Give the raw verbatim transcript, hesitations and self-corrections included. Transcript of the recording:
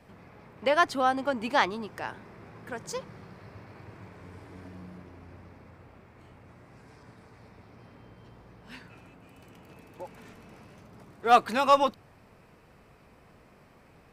내가 좋아하는 건 네가 아니니까. 그렇지? 야, 그냥 가면